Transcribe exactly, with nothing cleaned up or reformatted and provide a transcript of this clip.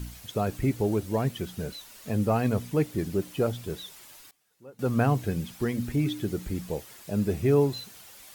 thy people with righteousness, and thine afflicted with justice. Let the mountains bring peace to the people, and the hills